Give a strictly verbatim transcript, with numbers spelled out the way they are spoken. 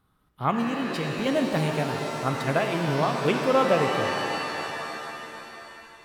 ᱟᱢ ᱤᱧᱨᱮᱱ ᱪᱮᱢᱯᱤᱭᱚᱱᱮᱢ ᱛᱟᱦᱮᱸ ᱠᱟᱱᱟ, ᱟᱢ ᱪᱷᱟᱰᱟ ᱤᱧ ᱱᱚᱣᱟ ᱵᱟᱹᱧ ᱠᱚᱨᱟᱣ ᱫᱟᱲᱮ ᱠᱮᱭᱟ ᱾